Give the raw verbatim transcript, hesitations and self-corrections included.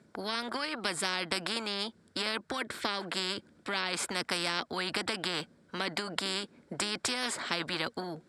Wangoi ꯕꯖꯥꯔꯗꯒꯤꯅꯤ airport ꯐꯥꯎꯒꯤ ꯄ꯭ꯔꯥꯏꯁꯅ ꯀꯌꯥ ꯑꯣꯏꯒꯗꯒꯦ ꯃꯗꯨꯒꯤ ꯗꯤꯇꯦꯜꯁ ꯍꯥꯏꯕꯤꯔꯛꯎ꯫